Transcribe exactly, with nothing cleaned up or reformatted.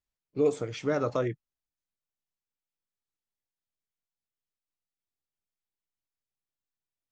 الأقصر اشمعنى طيب؟